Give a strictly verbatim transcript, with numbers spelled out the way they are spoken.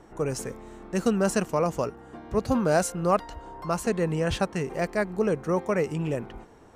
করেছে। দেখুন ম্যাচের ফলাফল। প্রথম ম্যাচ নর্থ ম্যাসেডোনিয়ার সাথে এক এক গোলে ড্র করে ইংল্যান্ড।